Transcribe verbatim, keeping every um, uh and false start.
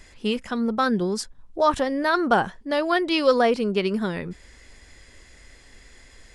Here come the bundles. What a number! No wonder you were late in getting home.